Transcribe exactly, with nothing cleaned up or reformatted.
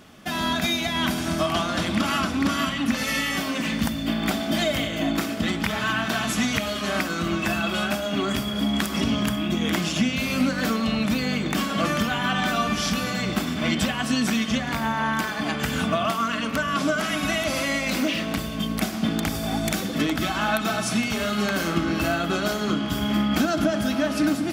Egal was wir leben. Patrick, hast du Lust mit?